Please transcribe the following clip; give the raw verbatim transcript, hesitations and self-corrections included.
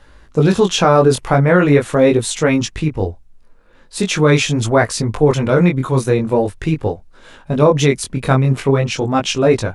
The little child is primarily afraid of strange people. Situations wax important only because they involve people, and objects become influential much later.